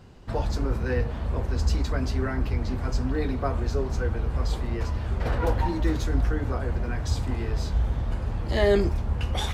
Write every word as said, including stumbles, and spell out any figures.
Bottom of the of this T twenty rankings, you've had some really bad results over the past few years. What can you do to improve that over the next few years? Um,